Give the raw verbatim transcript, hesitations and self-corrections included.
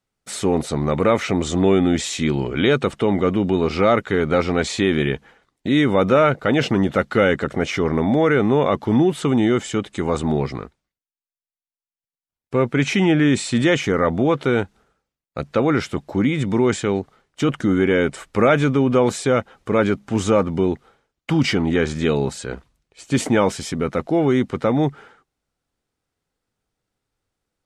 солнцем, набравшим знойную силу. Лето в том году было жаркое даже на севере, и вода, конечно, не такая, как на Черном море, но окунуться в нее все-таки возможно. По причине ли сидячей работы, от того ли, что курить бросил, тетки уверяют, в прадеда удался, прадед пузат был, тучен я сделался, стеснялся себя такого и потому